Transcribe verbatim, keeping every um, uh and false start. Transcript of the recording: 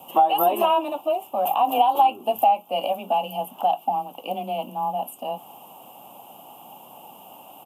Right, There's right. a time and a place for it. I mean, I like the fact that everybody has a platform with the internet and all that stuff.